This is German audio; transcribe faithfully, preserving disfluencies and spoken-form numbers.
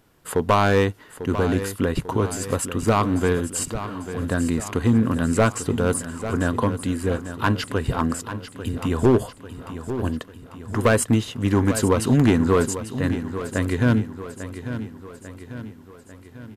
vorbei, du überlegst vielleicht kurz, was du sagen willst und dann gehst du hin und dann sagst du das und dann kommt diese Ansprechangst in dir hoch und du weißt nicht, wie du mit sowas umgehen sollst, denn dein Gehirn